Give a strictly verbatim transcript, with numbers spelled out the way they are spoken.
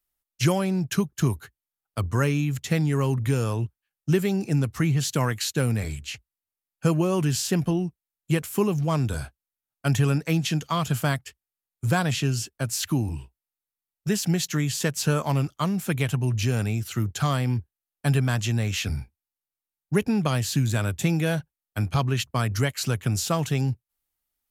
Join Tuk Tuk, a brave ten-year-old girl living in the prehistoric Stone Age. Her world is simple, yet full of wonder, until an ancient artifact vanishes at school. This mystery sets her on an unforgettable journey through time and imagination. Written by Susanna Tinga and published by Drexler Consulting,